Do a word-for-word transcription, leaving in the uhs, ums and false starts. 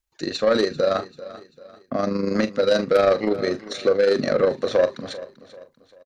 siis valida on mitmed N B A klubid Sloveenia Euroopas vaatamas.